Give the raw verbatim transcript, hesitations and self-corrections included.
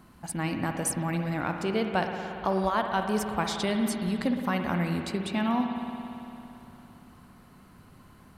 last night, not this morning when they were updated, but a lot of these questions you can find on our YouTube channel.